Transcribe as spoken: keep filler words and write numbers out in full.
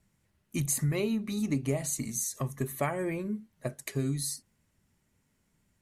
It may be the gases of the firing that cause